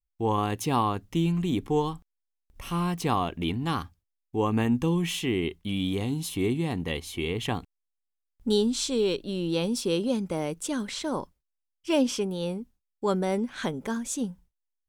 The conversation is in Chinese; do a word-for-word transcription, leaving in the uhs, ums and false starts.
我叫丁立波，他叫林娜，我们都是语言学院的学生。您是语言学院的教授，认识您，我们很高兴。